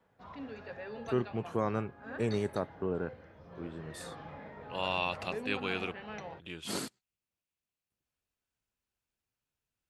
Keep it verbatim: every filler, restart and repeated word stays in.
Türk mutfağının en iyi tatlıları quizimiz. Aa, tatlıya bayılırım biliyorsun.